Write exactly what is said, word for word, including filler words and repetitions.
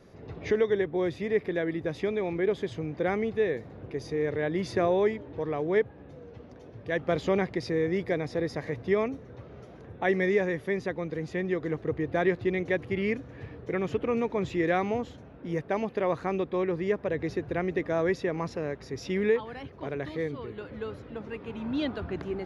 Yo lo que le puedo decir es que la habilitación de bomberos es un trámite que se realiza hoy por la web, que hay personas que se dedican a hacer esa gestión, hay medidas de defensa contra incendio que los propietarios tienen que adquirir, pero nosotros no consideramos y estamos trabajando todos los días para que ese trámite cada vez sea más accesible para la gente. Ahora es costoso los, los requerimientos que tiene.